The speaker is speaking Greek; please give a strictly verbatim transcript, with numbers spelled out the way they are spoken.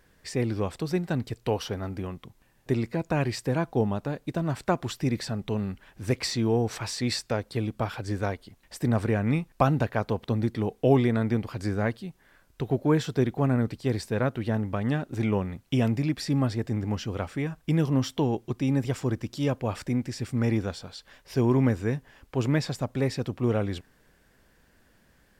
Σέλιδο αυτό δεν ήταν και τόσο εναντίον του. Τελικά τα αριστερά κόμματα ήταν αυτά που στήριξαν τον δεξιό, φασίστα κλπ. Χατζηδάκη. Στην αυριανή, πάντα κάτω από τον τίτλο «Όλοι εναντίον του Χατζηδάκη», το ΚΚΕ Εσωτερικό Ανανεωτική Αριστερά του Γιάννη Μπανιά δηλώνει: «Η αντίληψή μας για την δημοσιογραφία είναι γνωστό ότι είναι διαφορετική από αυτήν της εφημερίδας σας. Θεωρούμε δε πως μέσα στα πλαίσια του πλουραλισμού